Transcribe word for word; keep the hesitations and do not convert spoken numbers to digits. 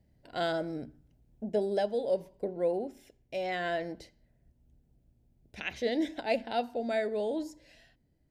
um, the level of growth and passion I have for my roles,